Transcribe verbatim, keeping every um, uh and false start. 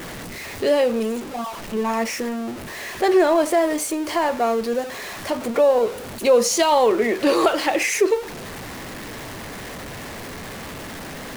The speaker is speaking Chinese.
对他有冥想拉伸，但可能我现在的心态吧，我觉得它不够有效率，对我来说。